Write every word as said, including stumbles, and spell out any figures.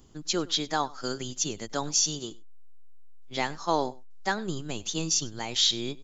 就知道和理解的东西。然后，当你每天醒来时，